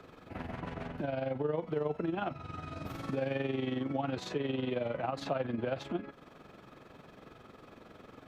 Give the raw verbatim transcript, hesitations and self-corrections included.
uh, we're they're opening up. They want to see uh, outside investment.